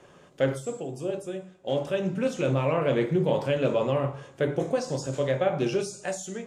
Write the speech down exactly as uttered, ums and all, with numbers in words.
Fait que tout ça pour dire, tu sais, on traîne plus le malheur avec nous qu'on traîne le bonheur. Fait que pourquoi est-ce qu'on serait pas capable de juste assumer